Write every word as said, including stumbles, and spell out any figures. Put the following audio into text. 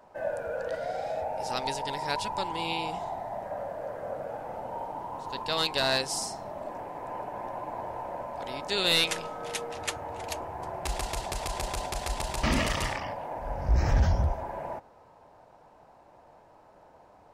These zombies are gonna catch up on me. Let's get going, guys. What are you doing?